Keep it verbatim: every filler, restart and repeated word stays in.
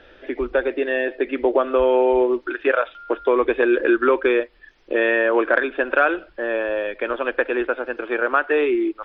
La dificultad que tiene este equipo cuando le cierras pues todo lo que es el, el bloque eh, o el carril central, eh, que no son especialistas a centros y remate, y